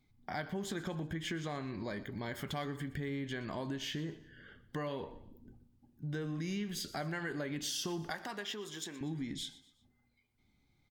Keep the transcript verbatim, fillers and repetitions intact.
I posted a couple pictures on like my photography page and all this shit, bro. The leaves, I've never like it's so. I thought that shit was just in movies.